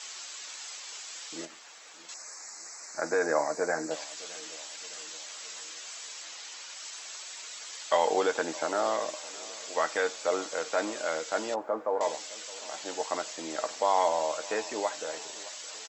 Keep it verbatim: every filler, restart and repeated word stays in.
اعدادي او اعدادي هندسه اه اولى تاني سنه، وبعد كده تانية تانية وثالثه ورابعه عشان يبقوا خمس سنين، اربعه اساسي وواحده اعدادي.